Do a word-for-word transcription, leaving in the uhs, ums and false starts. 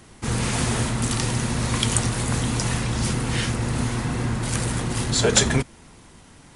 So to